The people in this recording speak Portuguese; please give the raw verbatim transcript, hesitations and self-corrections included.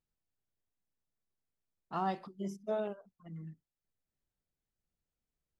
Ai, conheço.